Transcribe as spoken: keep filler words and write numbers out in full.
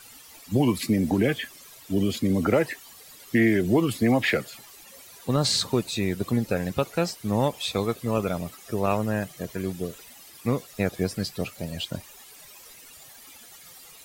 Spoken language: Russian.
будут с ним гулять, будут с ним играть и будут с ним общаться. У нас хоть и документальный подкаст, но все как в мелодрамах. Главное – это любовь. Ну, и ответственность тоже, конечно.